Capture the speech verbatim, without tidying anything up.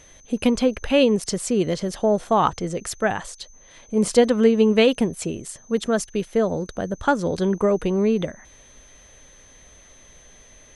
He can take pains to see that his whole thought is expressed, instead of leaving vacancies which must be filled by the puzzled and groping reader.